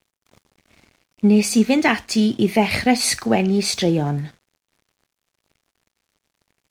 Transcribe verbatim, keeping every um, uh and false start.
Nes i fynd ati i ddechrau sgwennu straeon.